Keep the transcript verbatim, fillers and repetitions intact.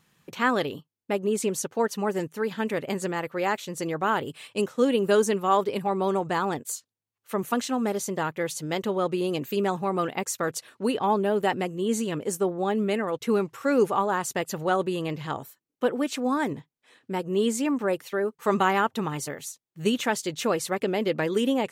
Vitality. Magnesium supports more than three hundred enzymatic reactions in your body, including those involved in hormonal balance. From functional medicine doctors to mental well-being and female hormone experts, we all know that magnesium is the one mineral to improve all aspects of well-being and health. But which one? Magnesium Breakthrough from Bioptimizers, the trusted choice recommended by leading experts